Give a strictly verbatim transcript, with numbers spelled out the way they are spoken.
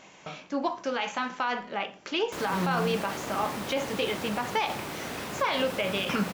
to walk to like some far like place lah, far away bus stop, just to take the same bus back. So I looked at it